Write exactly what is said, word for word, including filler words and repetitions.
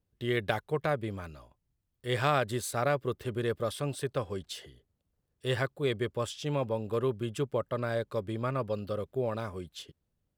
ଟିଏ ଡାକୋଟା ବିମାନ । ଏହା ଆଜି ସାରା ପୃଥିବୀରେ ପ୍ରଶଂସିତ ହୋଇଛି । ଏହାକୁ ଏବେ ପଶ୍ଚିମବଙ୍ଗରୁ ବିଜୁ ପଟ୍ଟନାୟକ ବିମାନ ବନ୍ଦରକୁ ଅଣାହୋଇଛି ।